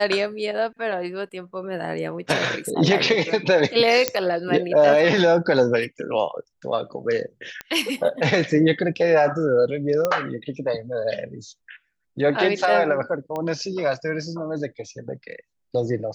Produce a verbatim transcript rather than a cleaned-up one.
daría miedo, pero al mismo tiempo me daría mucha risa, Yo la creo que neta. también. Y luego con las manitas. Ay, luego con las manitas, no, te voy a comer. Sí, yo creo que antes de darme miedo, yo creo que también me da risa. Yo, A quién mí sabe, a lo también. mejor, como no sé si llegaste a ver esos memes de que siente que los dinosaurios